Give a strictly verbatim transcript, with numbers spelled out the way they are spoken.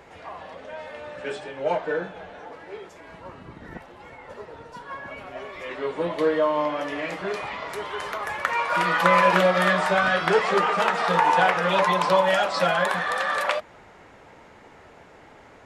Kristen Walker. Gabriel Blueberry on the anchor. Team Canada on the inside. Richard Thompson, the Tiger Olympians on the outside.